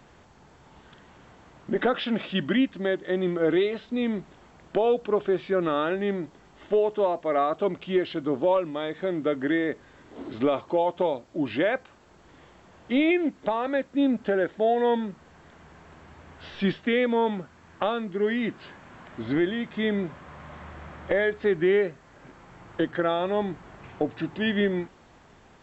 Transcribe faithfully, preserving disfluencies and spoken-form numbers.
nekakšen hibrid med enim resnim, polprofesionalnim fotoaparatom, ki je še dovolj majhen, da gre z lahkoto v žep, in pametnim telefonom s sistemom Android z velikim L C D ekranom, občutljivim